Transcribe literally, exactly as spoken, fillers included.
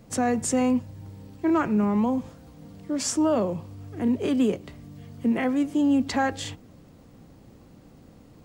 Inside saying, "You're not normal. You're slow, an idiot, and everything you touch